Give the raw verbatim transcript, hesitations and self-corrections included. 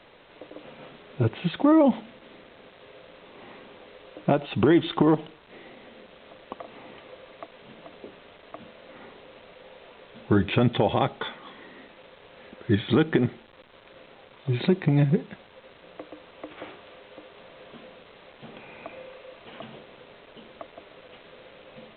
That's a squirrel. That's a brave squirrel. Or a gentle hawk. He's looking. He's looking at it.